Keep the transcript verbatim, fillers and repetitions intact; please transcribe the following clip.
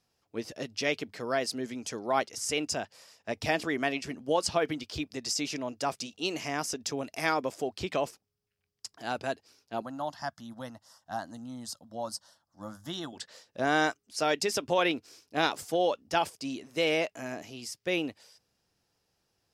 with uh, Jacob Carraz moving to right centre. Uh, Canterbury management was hoping to keep the decision on Dufty in-house until an hour before kickoff, uh, but uh, we're not happy when uh, the news was revealed. Uh, so disappointing uh, for Dufty there. Uh, he's been